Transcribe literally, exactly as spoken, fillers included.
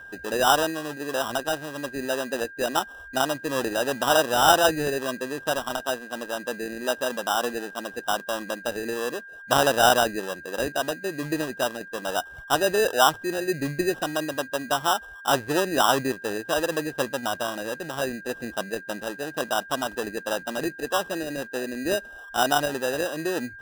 ಸಿಕ್ಕಿದೆ. ಯಾರನ್ನ ನೋಡಿದ್ರೆ ಹಣಕಾಸಿನ ಸಮಸ್ಯೆ ಇಲ್ಲದಂತ ವ್ಯಕ್ತಿಯನ್ನ ನಾನಂತೂ ನೋಡಿಲ್ಲ. ಅದು ಬಹಳ ರೇರ್ ಆಗಿ ಹೇಳಿರುವಂತದ್ದು, ಸರ್ ಹಣಕಾಸಿನ ಸಮಸ್ಯೆ ಅಂತದ್ದು ಇಲ್ಲ ಸರ್, ಬಟ್ ಆರೋಗ್ಯದ ಸಮಸ್ಯೆ ಕಾಡ್ತಾ ಉಂಟಂತ ಹೇಳಿದವರು ಬಹಳ ರೇರ್ ಆಗಿರುವಂತದ್ದು, ರೈಟ್. ಅದಕ್ಕೆ ದುಡ್ಡಿನ ವಿಚಾರ ಇಟ್ಕೊಂಡಾಗ ಹಾಗಾದ್ರೆ ರಾಷ್ಟ್ರೀಯದಲ್ಲಿ ದುಡ್ಡಿಗೆ ಸಂಬಂಧಪಟ್ಟಂತಹ ಆ ಝೋನ್ ಯಾವ್ದು ಇರ್ತದೆ, ಸೊ ಅದರ ಬಗ್ಗೆ ಸ್ವಲ್ಪ ಮಾತಾಡೋಣ. ಬಹಳ ಇಂಟ್ರೆಸ್ಟಿಂಗ್ ಸಬ್ಜೆಕ್ಟ್ ಅಂತ ಹೇಳ್ತಾರೆ, ಸ್ವಲ್ಪ ಅರ್ಥ ಮಾಡ್ಕೊಳ್ಳಿಕ್ಕೆ ಪ್ರಯತ್ನ ಮಾಡಿ. ಪ್ರಿಕಾಷನ್ ಏನಿರ್ತದೆ ನಿಮ್ಗೆ ನಾನು ಹೇಳಿದಾದ್ರೆ, ಒಂದು